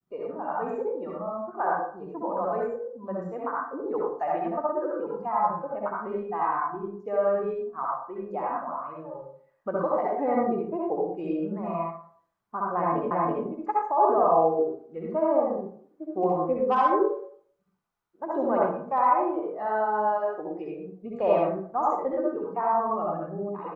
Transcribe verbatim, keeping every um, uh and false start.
kiểu là basic nhiều hơn, tức là những cái bộ đồ basic mình sẽ mặc ứng dụng, tại vì nó có tính ứng dụng cao, mình có thể mặc đi làm, đi chơi, đi học, đi dã ngoại rồi. Mình có thể thêm những cái phụ kiện nè, hoặc là những là những cái cách phối đồ, những cái, cái quần, cái váy, nói chung là những cái uh, phụ kiện đi kèm nó sẽ tính ứng dụng cao hơn là mình mua đại